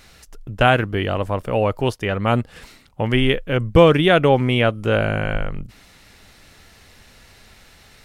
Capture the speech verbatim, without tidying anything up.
derby i alla fall för A I K:s del. Men om vi börjar då med